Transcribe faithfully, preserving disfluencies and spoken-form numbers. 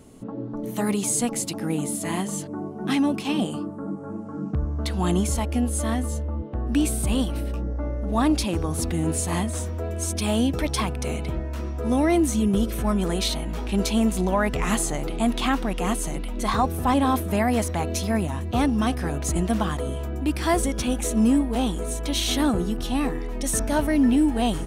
thirty-six degrees says, I'm okay. twenty seconds says, be safe. One tablespoon says, stay protected. Lauren's unique formulation contains lauric acid and capric acid to help fight off various bacteria and microbes in the body. Because it takes new ways to show you care. Discover new ways